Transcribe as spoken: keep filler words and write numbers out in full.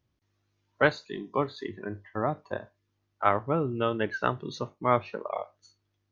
Wrestling, boxing, and karate are well known examples of martial arts.